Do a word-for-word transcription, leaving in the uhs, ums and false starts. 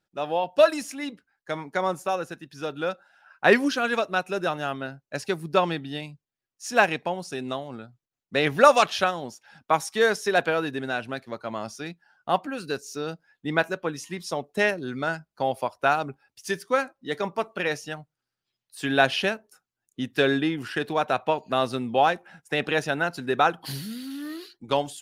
d'avoir Polysleep comme commanditaire de cet épisode-là. Avez-vous changé votre matelas dernièrement? Est-ce que vous dormez bien? Si la réponse est non, là, bien, voilà votre chance, parce que c'est la période des déménagements qui va commencer. En plus de ça, les matelas Polysleep sont tellement confortables. Puis tu sais quoi? Il n'y a comme pas de pression. Tu l'achètes, il te le livre chez toi à ta porte dans une boîte. C'est impressionnant, tu le déballes, gonfle